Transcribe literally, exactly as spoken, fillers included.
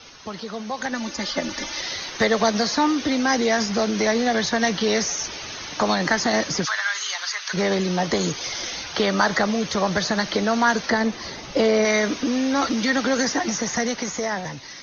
Porque convocan a mucha gente. Pero cuando son primarias donde hay una persona que es, como en el caso de, si fueran hoy día, ¿no es cierto?, que Evelyn Matei, que marca mucho con personas que no marcan, eh, no, yo no creo que sea necesario que se hagan.